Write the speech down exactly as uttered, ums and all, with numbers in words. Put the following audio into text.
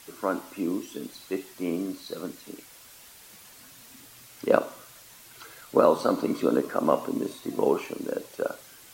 the front pew since fifteen seventeen. Yep. Well, something's going to come up in this devotion that uh,